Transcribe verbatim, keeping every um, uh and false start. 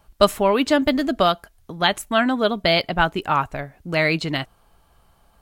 Before we jump into the book, let's learn a little bit about the author, Larry Janesky.